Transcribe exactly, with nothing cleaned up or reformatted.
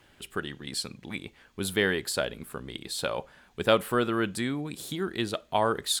was pretty recently was very exciting for me. So without further ado, here is our exclusive